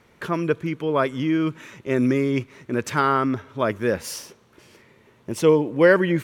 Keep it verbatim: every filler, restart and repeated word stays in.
come to people like you and me in a time like this. And so wherever you